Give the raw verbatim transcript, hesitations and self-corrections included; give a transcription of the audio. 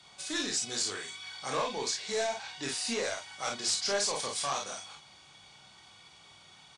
feel his misery, and almost hear the fear and distress of a father